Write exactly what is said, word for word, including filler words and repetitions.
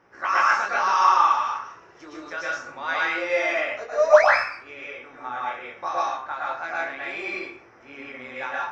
Rasada, you just smile. ये तुम्हारे पाप का घर नहीं, ये मेरा